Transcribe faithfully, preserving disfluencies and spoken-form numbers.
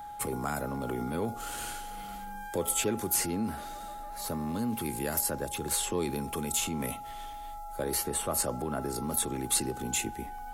Foi mare numelui meu. Pot cel puțin să mântui viața de acel soi de întunecime care este soața bună a dezmățului lipsit de principii.